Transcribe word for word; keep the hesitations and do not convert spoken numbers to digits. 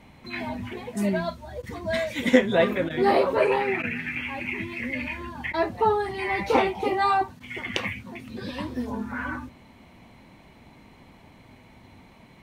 Get up, life alert. Life alert. Life alert. I can't get up. I'm falling and I can't get up.